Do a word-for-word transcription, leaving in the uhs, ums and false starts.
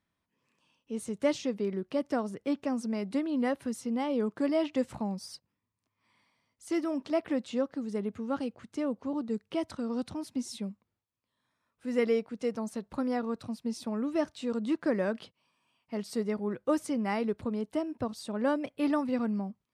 et s'est achevée le quatorze et quinze mai deux mille neuf au Sénat et au Collège de France. C'est donc la clôture que vous allez pouvoir écouter au cours de quatre retransmissions. Vous allez écouter dans cette première retransmission l'ouverture du colloque. Elle se déroule au Sénat et le premier thème porte sur l'homme et l'environnement.